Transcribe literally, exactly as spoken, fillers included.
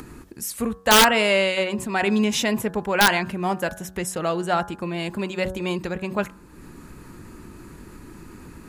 sfruttare, insomma, reminiscenze popolari. Anche Mozart spesso l'ha usati come, come divertimento, perché in qualche